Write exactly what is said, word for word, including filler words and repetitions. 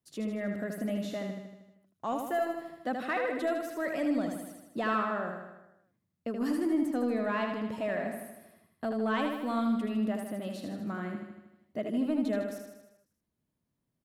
Junior impersonation. Also, the pirate jokes were endless. Yar! It wasn't until we arrived in Paris, a lifelong dream destination of mine, that even jokes